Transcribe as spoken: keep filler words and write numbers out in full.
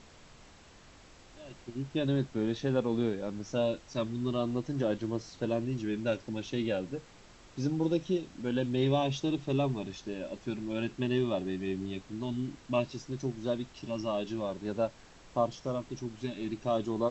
Ya çocukken evet böyle şeyler oluyor ya. Mesela sen bunları anlatınca acımasız falan deyince benim de aklıma şey geldi. Bizim buradaki böyle meyve ağaçları falan var işte. Atıyorum öğretmen evi var benim evimin yakında. Onun bahçesinde çok güzel bir kiraz ağacı vardı. Ya da karşı tarafta çok güzel erik ağacı olan